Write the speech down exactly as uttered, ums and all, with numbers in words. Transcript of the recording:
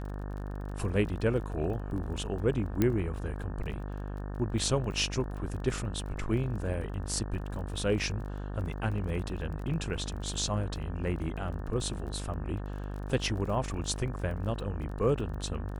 For Lady Delacour, who was already weary of their company, would be so much struck with the difference between their insipid conversation and the animated and interesting society in Lady Anne Percival's family, that she would afterwards think them not only burdensome,